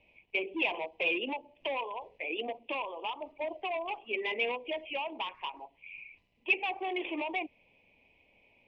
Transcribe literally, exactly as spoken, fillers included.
Decíamos, pedimos todo, pedimos todo, vamos por todo y en la negociación bajamos. ¿Qué pasó en ese momento?